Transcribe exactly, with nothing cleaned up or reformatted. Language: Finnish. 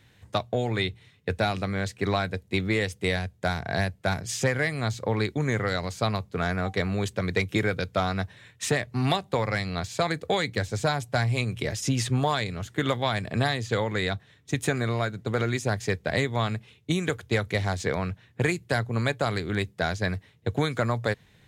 oli. Ja täältä myöskin laitettiin viestiä, että, että se rengas oli Unirojalla sanottuna. En oikein muista, miten kirjoitetaan. Se matorengas, sä olit oikeassa, säästää henkiä, siis mainos. Kyllä vain, näin se oli. Ja sitten se on laitettu vielä lisäksi, että ei vaan induktiokehä se on. Riittää, kun metalli ylittää sen ja kuinka nopeasti